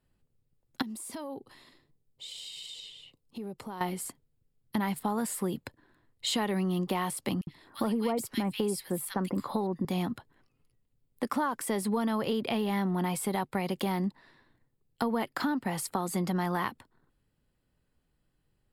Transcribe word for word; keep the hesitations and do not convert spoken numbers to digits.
I'm so... Shh, he replies, and I fall asleep, shuddering and gasping, while he wipes my face with something cold and damp. The clock says one oh eight a m when I sit upright again. A wet compress falls into my lap.